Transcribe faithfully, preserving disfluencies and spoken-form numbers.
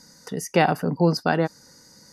funktionsvariationer.